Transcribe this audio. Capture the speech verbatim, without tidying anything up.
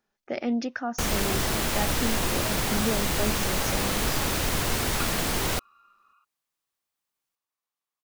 The IndyCar Series is that pinnacle of Formula racing series.